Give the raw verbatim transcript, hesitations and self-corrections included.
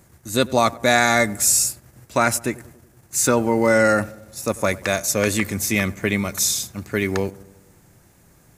Ziploc bags, plastic silverware, stuff like that. So as you can see, I'm pretty much, I'm pretty well